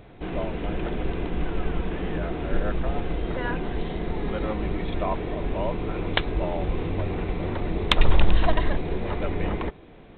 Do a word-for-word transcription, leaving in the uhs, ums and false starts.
The uh, aircraft. Yeah. Literally, we stopped above and we saw like the big